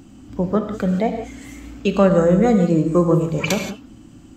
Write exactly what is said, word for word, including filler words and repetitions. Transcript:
부분? 근데 이걸 열면 이게 윗부분이 되죠?